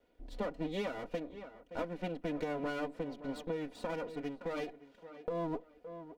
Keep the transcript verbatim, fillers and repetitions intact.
start to the year. I think everything's been going well, everything's been smooth, sign-ups have been great, all